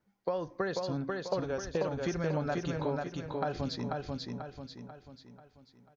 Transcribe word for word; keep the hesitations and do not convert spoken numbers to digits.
Paul Preston, Preston era un firme monárquico alfonsín.